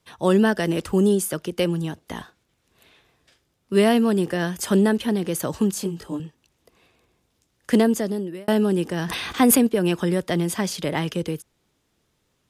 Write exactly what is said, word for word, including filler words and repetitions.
얼마간의 돈이 있었기 때문이었다. 외할머니가 전 남편에게서 훔친 돈. 그 남자는 외할머니가 한센병에 걸렸다는 사실을 알게 됐다.